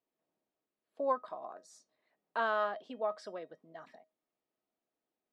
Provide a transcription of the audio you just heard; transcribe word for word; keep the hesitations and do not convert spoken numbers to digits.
for cause, uh, he walks away with nothing.